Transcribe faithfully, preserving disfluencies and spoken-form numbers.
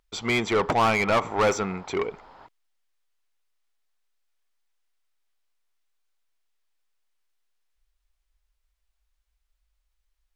This means you're applying enough resin to it.